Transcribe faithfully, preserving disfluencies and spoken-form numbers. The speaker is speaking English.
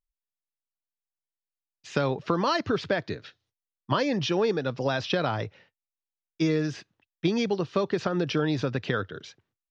So from my perspective, my enjoyment of The Last Jedi is being able to focus on the journeys of the characters.